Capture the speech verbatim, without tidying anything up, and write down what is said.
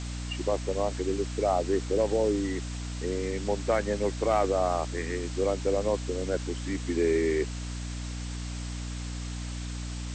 ci passano anche delle strade, però poi eh, montagna inoltrata eh, durante la notte non è possibile